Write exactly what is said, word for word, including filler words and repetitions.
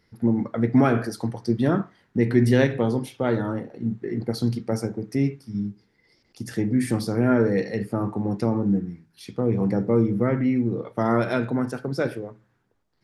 avec moi et que ça se comporte bien, mais que direct, par exemple, je sais pas, il y a un- une, une personne qui passe à côté, qui, qui trébuche, j'en sais rien, elle, elle fait un commentaire en mode, mais, mais, je sais pas, il regarde pas où il va, lui, ou, enfin, un, un commentaire comme ça, tu vois.